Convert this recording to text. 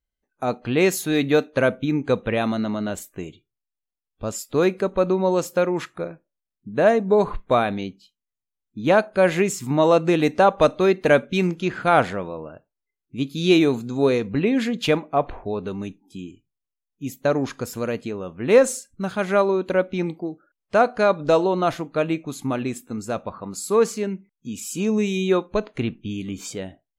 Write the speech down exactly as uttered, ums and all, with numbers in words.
а к лесу идет тропинка прямо на монастырь. «Постой-ка», — подумала старушка, — «дай бог память. Я, кажись, в молоды лета по той тропинке хаживала, ведь ею вдвое ближе, чем обходом идти». И старушка своротила в лес на хожалую тропинку, так и обдало нашу калику смолистым запахом сосен, и силы ее подкрепились.